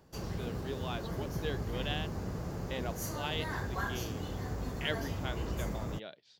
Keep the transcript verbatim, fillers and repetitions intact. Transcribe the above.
to realize what they're good at and apply it to the game every time they step on the ice.